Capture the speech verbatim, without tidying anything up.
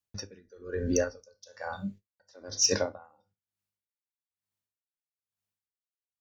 per il dolore inviato da Jagami attraverso il radar.